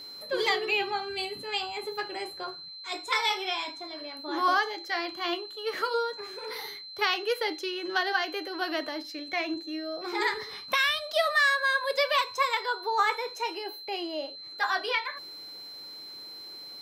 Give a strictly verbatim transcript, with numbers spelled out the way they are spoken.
तू लग रही है मम्मी इसमें, ऐसे पकड़ो इसको। अच्छा लग रहा है, अच्छा लग रहा है, बहुत, बहुत अच्छा है। Thank you thank you Sachin, मला माहिती आहे तू बघत असशील। थैंक यू थैंक यू मामा, मुझे भी अच्छा लगा, बहुत अच्छा गिफ्ट है ये। तो अभी है ना